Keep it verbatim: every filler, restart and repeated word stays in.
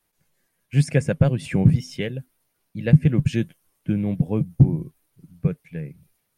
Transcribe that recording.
Jusqu'à sa parution officielle, il a fait l'objet de nombreux bootlegs.